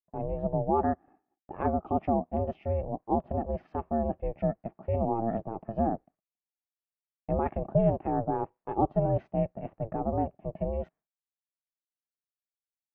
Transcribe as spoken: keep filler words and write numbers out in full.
unusable water. The agricultural industry will ultimately suffer in the future if clean water is not preserved. In my conclusion paragraph, I ultimately state that if the government continues